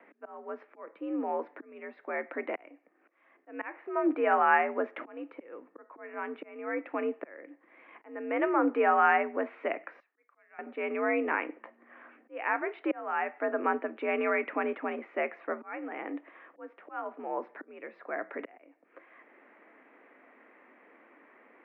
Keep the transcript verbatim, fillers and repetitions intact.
Bell was fourteen moles per meter squared per day. The maximum D L I was twenty-two, recorded on January twenty-third, and the minimum D L I was six, recorded on January ninth. The average D L I for the month of January twenty twenty-six for Vineland was twelve moles per meter squared per day.